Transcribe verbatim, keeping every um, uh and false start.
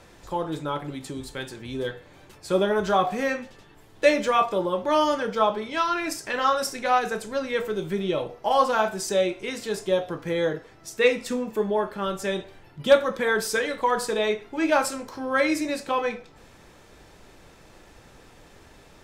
Carter's not going to be too expensive either. So they're going to drop him. They dropped the LeBron, they're dropping Giannis, and honestly, guys, that's really it for the video. All I have to say is just get prepared. Stay tuned for more content. Get prepared, sell your cards today. We got some craziness coming.